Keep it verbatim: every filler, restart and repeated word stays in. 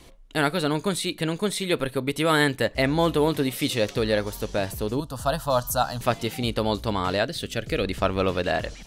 È una cosa non che non consiglio, perché obiettivamente è molto molto difficile togliere questo pesto. Ho dovuto fare forza e infatti è finito molto male. Adesso cercherò di farvelo vedere.